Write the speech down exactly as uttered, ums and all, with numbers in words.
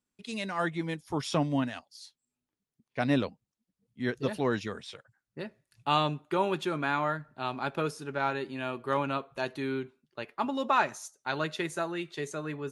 making an argument for someone else. Canelo, you're, the yeah. floor is yours, sir. Yeah. Um, going with Joe Mauer. Um, I posted about it, you know, growing up, that dude, like, I'm a little biased. I like Chase Utley. Chase Utley was